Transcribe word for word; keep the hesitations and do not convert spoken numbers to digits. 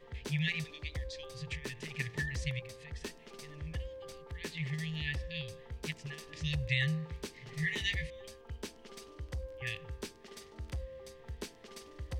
You might even go get your tools and try to take it apart to see if you can fix it. And in the middle of the whole project, you realize, oh, it's not plugged in. You heard of that before? Yeah.